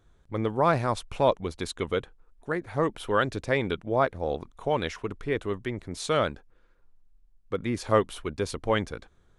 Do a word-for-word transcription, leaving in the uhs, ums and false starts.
When the Rye House plot was discovered, great hopes were entertained at Whitehall that Cornish would appear to have been concerned, but these hopes were disappointed.